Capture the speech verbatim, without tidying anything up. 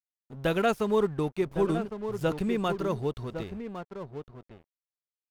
दगडासमोर डोके फोडून जखमी मात्र होत होते.